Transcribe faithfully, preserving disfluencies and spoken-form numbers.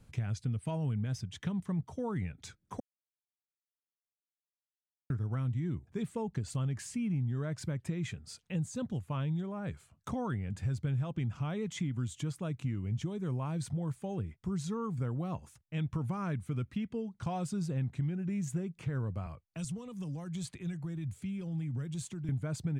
Cast in the following message come from Corient. Around you. They focus on exceeding your expectations and simplifying your life. Corient has been helping high achievers just like you enjoy their lives more fully, preserve their wealth, and provide for the people, causes, and communities they care about. As one of the largest integrated fee-only registered investment